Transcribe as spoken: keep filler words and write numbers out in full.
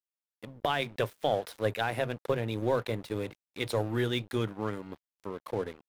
by default. Like, I haven't put any work into it. It's a really good room for recording.